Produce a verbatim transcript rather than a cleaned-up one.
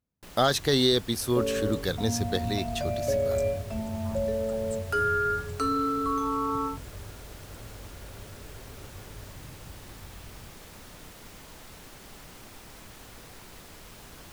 आज का ये एपिसोड शुरू करने से पहले एक छोटी सी बात।